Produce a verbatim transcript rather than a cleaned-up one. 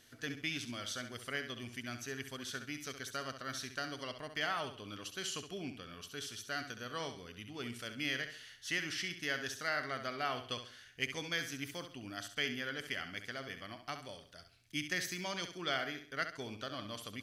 Tempismo e al sangue freddo di un finanziere fuori servizio che stava transitando con la propria auto nello stesso punto e nello stesso istante del rogo, e di due infermiere si è riusciti ad estrarla dall'auto e con mezzi di fortuna a spegnere le fiamme che l'avevano avvolta. I testimoni oculari raccontano al nostro amico